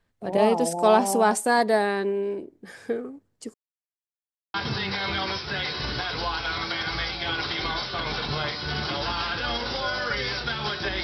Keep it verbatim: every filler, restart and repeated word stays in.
Padahal itu sekolah Walah. swasta dan cukup. I think I'm gonna stay. That white man ain't got a few more songs to play. No, I don't worry about what they